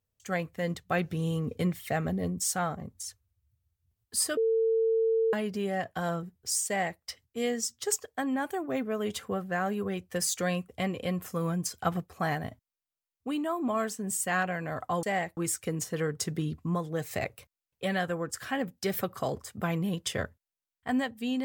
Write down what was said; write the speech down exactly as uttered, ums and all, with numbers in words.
strengthened by being in feminine signs. So the idea of sect is just another way really to evaluate the strength and influence of a planet. We know Mars and Saturn are always considered to be malefic, in other words, kind of difficult by nature, and that Venus